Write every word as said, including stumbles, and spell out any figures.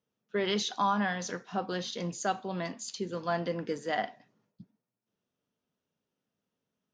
British honours are published in supplements to the London Gazette.